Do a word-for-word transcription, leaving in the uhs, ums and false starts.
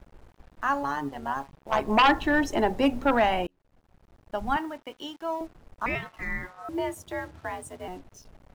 I lined them up like marchers in a big parade. The one with the eagle, Mister President.